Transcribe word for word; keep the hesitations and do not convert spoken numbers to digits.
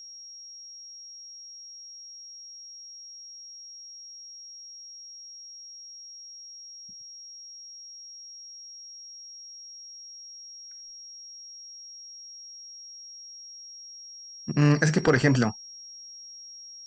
Mm, es que, por ejemplo,